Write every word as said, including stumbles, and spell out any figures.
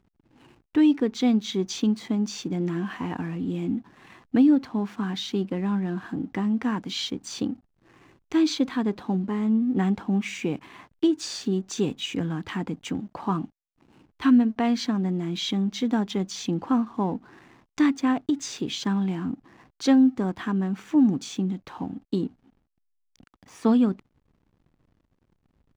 对一个正值青春期的男孩而言，没有头发是一个让人很尴尬的事情。但是他的同班男同学一起解决了他的窘况。他们班上的男生知道这情况后，大家一起商量，征得他们父母亲的同意。所有